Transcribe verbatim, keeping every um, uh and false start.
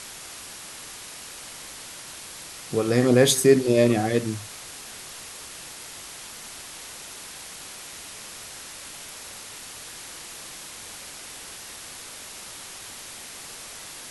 ولا هي ملهاش سن يعني عادي؟